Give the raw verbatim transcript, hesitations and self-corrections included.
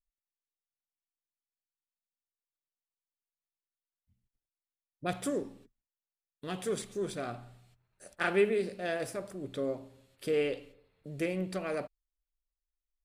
Ma tu, ma tu scusa, avevi eh, saputo che dentro alla